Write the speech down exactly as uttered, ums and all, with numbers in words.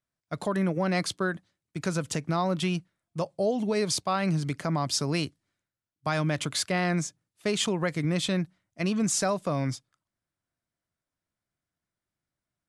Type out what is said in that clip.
According to one expert, because of technology, the old way of spying has become obsolete. Biometric scans, facial recognition, and even cell phones